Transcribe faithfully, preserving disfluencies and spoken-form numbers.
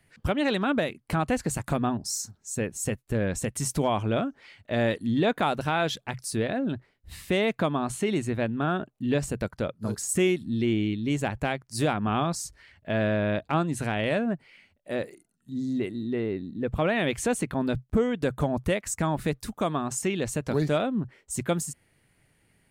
Premier élément, ben, quand est-ce que ça commence, cette, cette, euh, cette histoire-là? Euh, le cadrage actuel fait commencer les événements le sept octobre. Donc, c'est les, les attaques du Hamas euh, en Israël. Euh, le, le, le problème avec ça, c'est qu'on a peu de contexte. Quand on fait tout commencer le sept octobre, oui. c'est comme si